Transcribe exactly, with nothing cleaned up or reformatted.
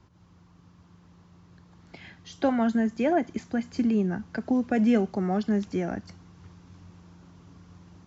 Что можно сделать из пластилина? Какую поделку можно сделать?